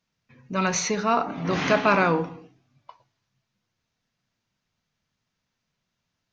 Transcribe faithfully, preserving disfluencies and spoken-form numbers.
Dans la Serra do Caparaó.